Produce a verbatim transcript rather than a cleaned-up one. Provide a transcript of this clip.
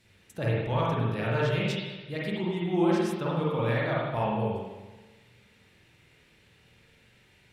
Está repórter no Terra da Gente, e aqui comigo hoje estão meu colega Paulo.